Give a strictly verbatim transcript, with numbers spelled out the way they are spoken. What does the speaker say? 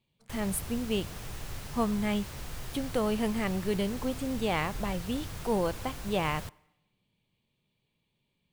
Times tiếng Việt. Hôm nay, chúng tôi hân hạnh gửi đến quý thính giả bài viết của tác giả